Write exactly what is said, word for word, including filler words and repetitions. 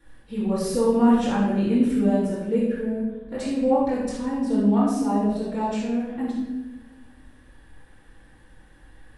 He was so much under the influence of liquor that he walked at times on one side of the gutter and